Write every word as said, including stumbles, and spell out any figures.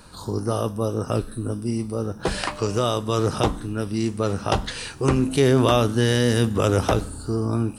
खुदा बरहक नबी बर खुदा बरहक नबी बरहक उनके वादे बरहक।